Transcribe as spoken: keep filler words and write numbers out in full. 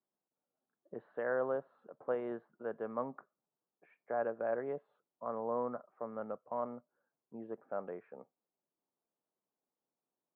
Isserlis plays the De Munck Stradivarius on loan from the Nippon Music Foundation.